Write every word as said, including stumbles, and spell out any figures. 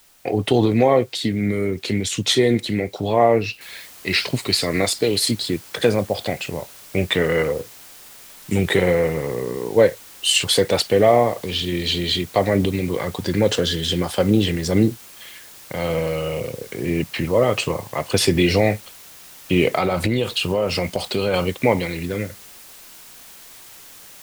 autour de moi qui me qui me soutiennent, qui m'encouragent et je trouve que c'est un aspect aussi qui est très important, tu vois? Donc heu donc heu, ouais, sur cet aspect-là, j'ai j'ai j'ai pas mal de monde à côté de moi, tu vois? J'ai j'ai ma famille, j'ai mes amis, heu et puis voilà, tu vois? Après c'est des gens et à l'avenir, tu vois, j'emporterai avec moi, bien évidemment.